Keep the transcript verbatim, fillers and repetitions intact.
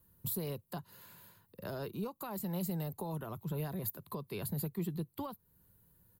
se, että jokaisen esineen kohdalla, kun sä järjestät kotias, niin sä kysyt, että tuot,